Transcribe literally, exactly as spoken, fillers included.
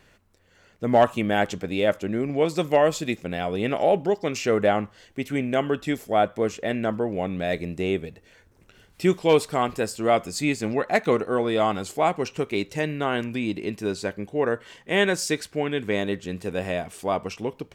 The marquee matchup of the afternoon was the varsity finale, an all-Brooklyn showdown between number two Flatbush and number one Magen David. Two close contests throughout the season were echoed early on as Flatbush took a ten nine lead into the second quarter and a six-point advantage into the half. Flatbush looked to